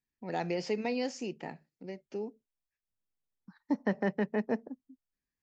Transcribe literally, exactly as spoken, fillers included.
También soy mañosita, ¿ves tú?